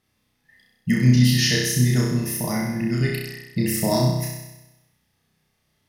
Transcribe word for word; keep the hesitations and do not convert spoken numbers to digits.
Jugendliche schätzen wiederum vor allem Lyrik in Form